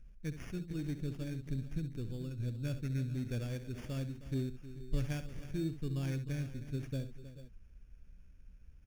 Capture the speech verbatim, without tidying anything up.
It's simply because I am contemptible and have nothing in me that I have decided to, perhaps too, for my advantage, is that